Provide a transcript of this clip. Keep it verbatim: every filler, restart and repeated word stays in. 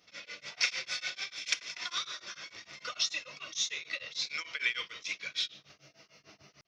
Casi lo consigues. No peleo con chicas.